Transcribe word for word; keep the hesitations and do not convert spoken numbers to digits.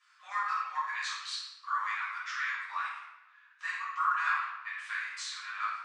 or little organisms growing on the tree of life. They would burn out and fade soon enough.